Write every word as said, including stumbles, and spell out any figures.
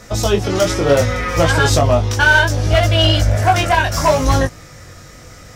What's so for the rest of the rest um, of the summer? Um, gonna be probably down at Cornwall.